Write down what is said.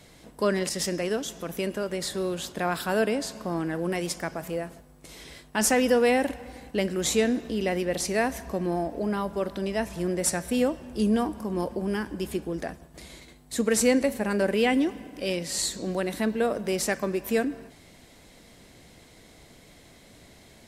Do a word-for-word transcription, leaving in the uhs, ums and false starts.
con el sesenta y dos por ciento de sus trabajadores con alguna discapacidad. Han sabido ver la inclusión y la diversidad como una oportunidad y un desafío y no como una dificultad. Su presidente, Fernando Riaño, es un buen ejemplo de esa convicción